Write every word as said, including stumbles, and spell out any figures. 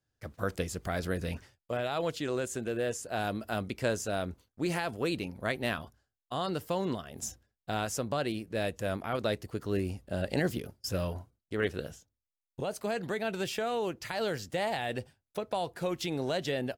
a birthday surprise or anything. But I want you to listen to this um, um, because um, we have waiting right now on the phone lines uh, somebody that um, I would like to quickly uh, interview. So get ready for this. Let's go ahead and bring onto the show Tyler's dad, football coaching legend